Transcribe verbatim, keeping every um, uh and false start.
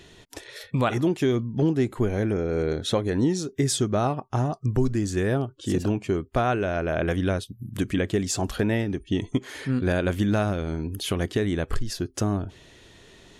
Voilà. Et donc euh, Bond et Querelle euh, s'organisent et se barrent à Beaudésert, qui c'est, est donc euh, pas la, la, la villa depuis laquelle il s'entraînait, depuis mm. la, la villa euh, sur laquelle il a pris ce teint